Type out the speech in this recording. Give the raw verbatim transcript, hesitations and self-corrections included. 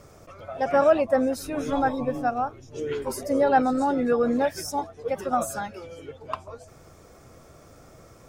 La parole est à Monsieur Jean-Marie Beffara, pour soutenir l'amendement numéro neuf cent quatre-vingt-cinq.